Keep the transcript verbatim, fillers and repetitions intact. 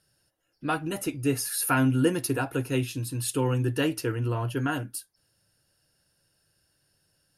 Magnetic disks found limited applications in storing the data in large amounts.